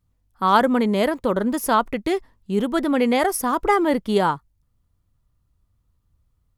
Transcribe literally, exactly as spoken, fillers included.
ஆறு மணி நேரம் தொடர்ந்து சாப்பிட்டுட்டு இருபது மணி நேரம் சாப்பிடாம இருக்கியா?